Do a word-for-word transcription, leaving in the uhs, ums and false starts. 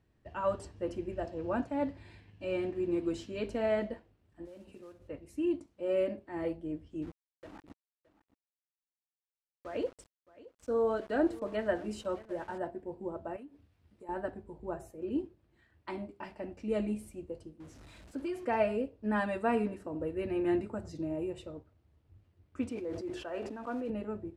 out the T V that I wanted, and we negotiated, and then he wrote the receipt and I gave him the money. Right? Right? So don't forget that this shop, there are other people who are buying, there are other people who are selling, and I can clearly see the T Vs. So this guy, na amevaa uniform by then, imeandikwa jina ya hiyo shop. Pretty legit, right? Nakwambia Nairobi.